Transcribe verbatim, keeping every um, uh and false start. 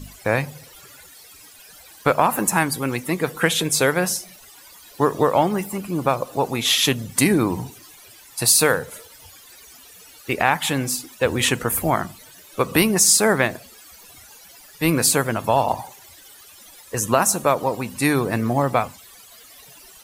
Okay? But oftentimes when we think of Christian service, we're, we're only thinking about what we should do to serve, the actions that we should perform. But being a servant, being the servant of all, is less about what we do and more about